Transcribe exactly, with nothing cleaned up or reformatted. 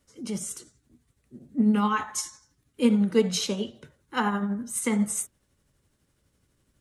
just not in good shape um, since